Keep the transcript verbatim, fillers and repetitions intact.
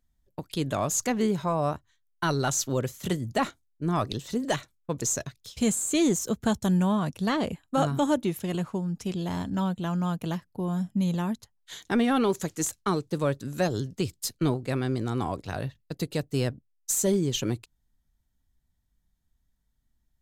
Och idag ska vi ha allas vår Frida, Nagelfrida, på besök. Precis, och prata naglar. Va, ja. Vad har du för relation till eh, naglar och nagellack och nail art? Ja, men jag har nog faktiskt alltid varit väldigt noga med mina naglar. Jag tycker att det säger så mycket.